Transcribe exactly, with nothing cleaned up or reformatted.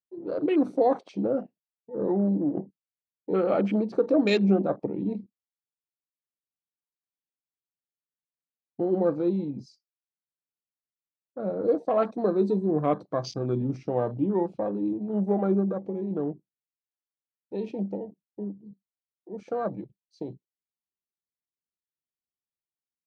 É meio forte, né. Eu eu admito que eu tenho medo de andar por aí. Uma vez é, eu ia falar que uma vez eu vi um rato passando ali, o chão abriu, eu falei: "Não vou mais andar por aí não". Desde então, o o chão abriu, sim.